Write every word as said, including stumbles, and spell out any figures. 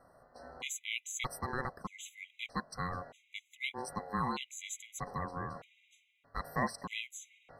This accepts the monitors for network and threatens the full existence of the world. At first glance,